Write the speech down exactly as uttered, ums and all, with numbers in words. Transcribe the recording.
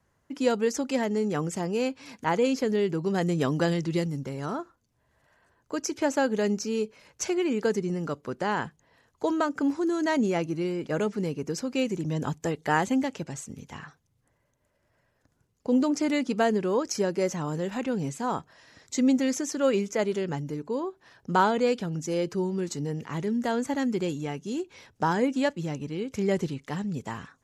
기업을 소개하는 영상에 나레이션을 녹음하는 영광을 누렸는데요. 꽃이 펴서 그런지 책을 읽어드리는 것보다 꽃만큼 훈훈한 이야기를 여러분에게도 소개해드리면 어떨까 생각해봤습니다. 공동체를 기반으로 지역의 자원을 활용해서 주민들 스스로 일자리를 만들고 마을의 경제에 도움을 주는 아름다운 사람들의 이야기, 마을기업 이야기를 들려드릴까 합니다.